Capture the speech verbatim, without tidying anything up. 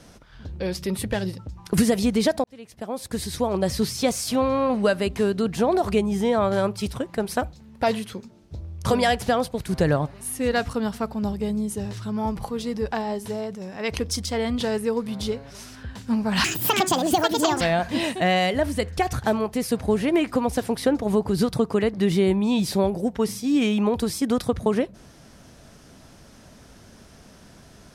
Euh, c'était une super idée. Vous aviez déjà tenté l'expérience, que ce soit en association ou avec euh, d'autres gens, d'organiser un, un petit truc comme ça ? Pas du tout. Première expérience pour tout alors. C'est la première fois qu'on organise vraiment un projet de A à Z avec le petit challenge à zéro budget. Donc voilà. Sacré challenge, zéro budget. Ouais, hein. euh, là, vous êtes quatre à monter ce projet, mais comment ça fonctionne pour vos autres collègues de G M I ? Ils sont en groupe aussi et ils montent aussi d'autres projets ?